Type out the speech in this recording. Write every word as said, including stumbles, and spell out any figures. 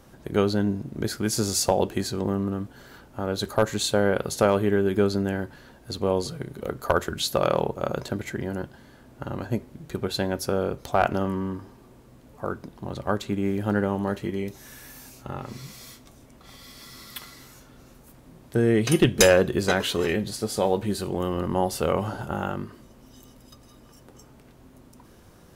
that goes in. Basically, this is a solid piece of aluminum. Uh, there's a cartridge style heater that goes in there, as well as a, a cartridge style uh, temperature unit. Um, I think people are saying it's a platinum R, what was it, R T D, one hundred ohm R T D. Um, the heated bed is actually just a solid piece of aluminum also. Um,